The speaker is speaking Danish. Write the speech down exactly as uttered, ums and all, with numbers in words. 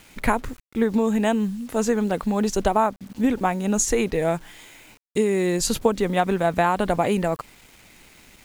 kapløb mod hinanden, for at se, hvem der kom hurtigst. Og der var vildt mange inde at se det, og øh, så spurgte de, om jeg ville være vært, og der var en, der var